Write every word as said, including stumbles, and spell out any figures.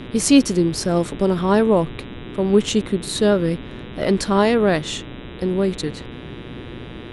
He seated himself upon a high rock, from which he could survey the entire Reche, and waited.